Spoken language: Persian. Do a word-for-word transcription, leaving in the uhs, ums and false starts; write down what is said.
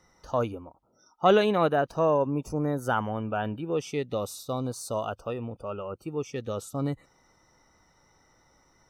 تای ما. حالا این عادت‌ها میتونه زمانبندی باشه، داستان ساعت‌های مطالعاتی باشه، داستان